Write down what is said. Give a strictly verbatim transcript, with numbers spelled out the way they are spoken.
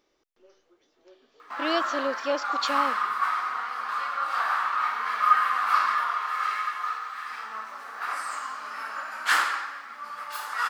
Привет, салют, я скучаю.